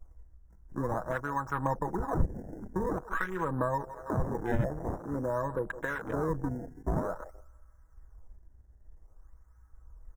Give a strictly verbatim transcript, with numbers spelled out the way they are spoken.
you know, everyone's remote, but we were, we were pretty remote as it was, you know, like, there, there would be,